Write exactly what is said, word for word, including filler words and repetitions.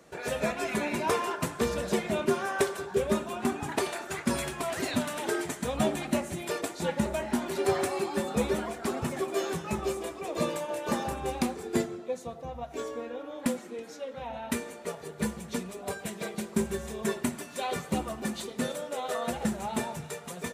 Só tava esperando você chegar. Tava